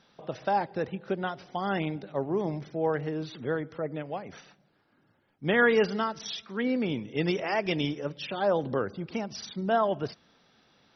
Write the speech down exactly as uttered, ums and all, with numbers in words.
the fact that he could not find a room for his very pregnant wife. Mary is not screaming in the agony of childbirth. You can't smell the